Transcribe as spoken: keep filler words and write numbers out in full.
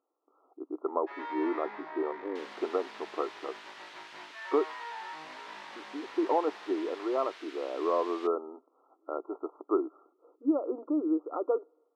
Is it a multi-view like you see on mm. conventional prototypes? But do you see honesty and reality there rather than uh, just a spoof? Yeah, indeed. I don't